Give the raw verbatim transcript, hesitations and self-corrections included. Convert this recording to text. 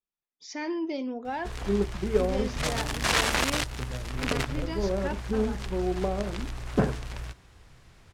s'han de negar des d'obrir cap avant.